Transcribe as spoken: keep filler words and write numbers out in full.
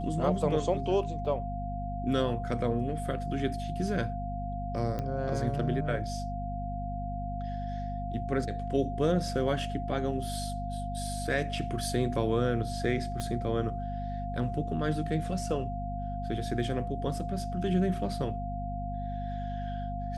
Os ah, então não são todos, então. Não, cada um oferta do jeito que quiser a, é... as rentabilidades. E, por exemplo, poupança, eu acho que paga uns sete por cento ao ano, seis por cento ao ano. É um pouco mais do que a inflação. Ou seja, você deixa na poupança para se proteger da inflação.